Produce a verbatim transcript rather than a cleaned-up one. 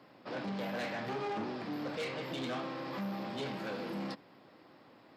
เราจะแจกอะไรกันประเทศให้ฟรีเนาะเยี่ยมเลย